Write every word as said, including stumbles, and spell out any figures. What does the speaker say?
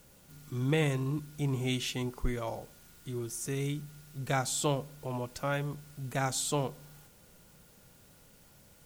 Men in Haitian Creole, you will say garçon. One more time, garçon.